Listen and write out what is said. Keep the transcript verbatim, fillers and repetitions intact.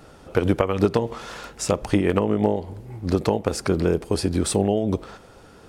perdu pas mal de temps. Ça a pris énormément de temps parce que les procédures sont longues.